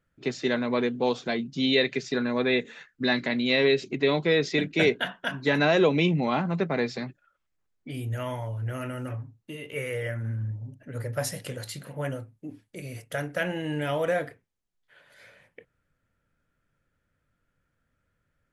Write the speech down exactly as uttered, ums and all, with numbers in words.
que si la nueva de Buzz Lightyear, que si la nueva de Blancanieves, y tengo que decir que ya nada es lo mismo, ¿ah? ¿No te parece? Y no, no, no, no. Eh, eh, lo que pasa es que los chicos, bueno, eh, están tan ahora